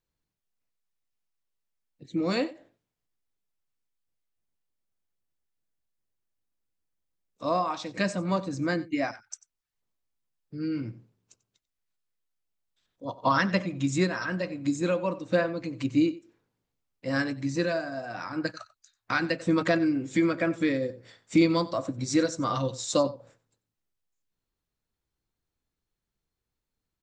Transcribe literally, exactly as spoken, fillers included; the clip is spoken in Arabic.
اسمه ايه؟ اه، عشان كده سموها اسمنت يعني. امم. و- وعندك الجزيره، عندك الجزيره برضو فيها اماكن كتير. يعني الجزيره عندك عندك في مكان في مكان في في منطقه في الجزيره اسمها اهو الصاب.